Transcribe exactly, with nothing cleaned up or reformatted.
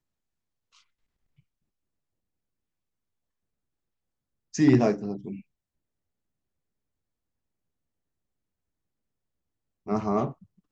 Sí, exacto, exacto. Ajá.